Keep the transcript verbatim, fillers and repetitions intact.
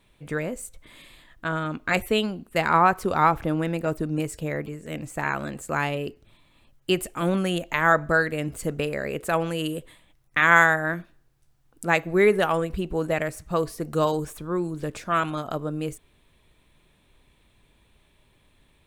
addressed. Um, I think that all too often women go through miscarriages in silence. Like, it's only our burden to bear. It's only our, like, we're the only people that are supposed to go through the trauma of a miscarriage.